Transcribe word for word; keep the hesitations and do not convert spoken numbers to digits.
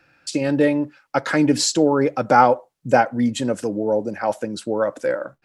understanding a kind of story about that region of the world and how things were up there.